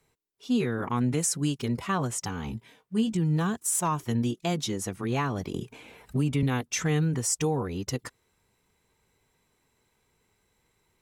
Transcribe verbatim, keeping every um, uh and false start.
Here on This Week in Palestine, we do not soften the edges of reality. We do not trim the story to